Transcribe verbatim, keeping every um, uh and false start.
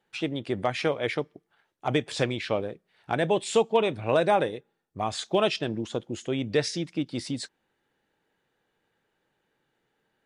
návštěvníky vašeho e-shopu, aby přemýšleli, anebo cokoliv hledali, vás v konečném důsledku stojí desítky tisíc